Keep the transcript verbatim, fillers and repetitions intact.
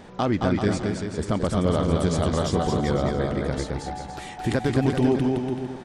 habitantes están pasando las noches al raso por miedo a las réplicas. Fíjate cómo tú